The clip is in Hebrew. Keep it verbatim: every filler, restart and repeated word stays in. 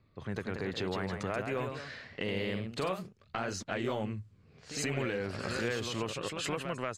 תוכנית הכלכלית של וויינט רדיו. טוב, אז היום, שימו לב, אחרי שלוש מאות